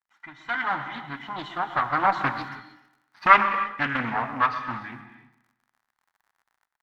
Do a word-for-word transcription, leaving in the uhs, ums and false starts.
que seule l'envie de définition soit vraiment solide. Seul élément masculin